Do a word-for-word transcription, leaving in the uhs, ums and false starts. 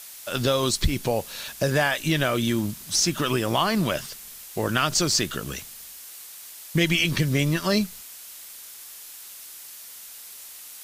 those people that, you know, you secretly align with, or not so secretly. Maybe inconveniently.